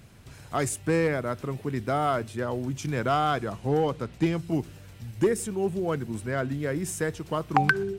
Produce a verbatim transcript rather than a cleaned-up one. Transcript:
A espera, a tranquilidade, o itinerário, a rota, tempo desse novo ônibus, né? A linha I sete quatro um,